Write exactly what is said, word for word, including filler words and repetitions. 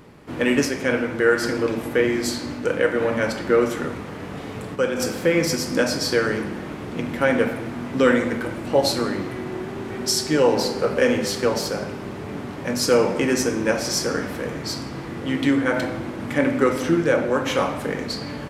And it is a kind of embarrassing little phase that everyone has to go through. But it's a phase that's necessary in kind of learning the compulsory skills of any skill set. And so it is a necessary phase. You do have to kind of go through that workshop phase